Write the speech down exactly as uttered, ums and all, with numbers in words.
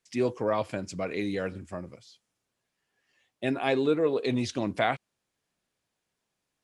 steel corral fence about eighty yards in front of us. And I literally, and he's going fast.